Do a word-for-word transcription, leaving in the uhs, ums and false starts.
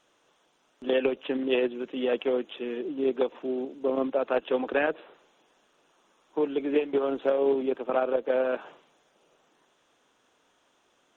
ሌሎችም የህዝብ ጥያቄዎች እየገፉ በመምጣታቸው ምክንያት ሁሉ ጊዜም ቢሆን ሰው እየተፈራረቀ